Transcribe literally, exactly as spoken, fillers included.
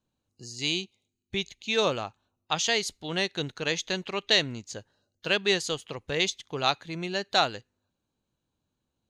Zi pitchiola. Așa îi spune când crește într-o temniță. Trebuie să o stropești cu lacrimile tale.